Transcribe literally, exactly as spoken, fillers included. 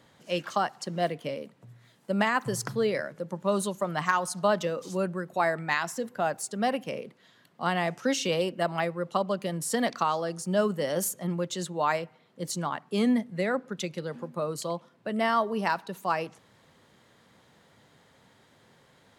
a cut to Medicaid. The math is clear. The proposal from the House budget would require massive cuts to Medicaid. And I appreciate that my Republican Senate colleagues know this, and which is why it's not in their particular proposal, but now we have to fight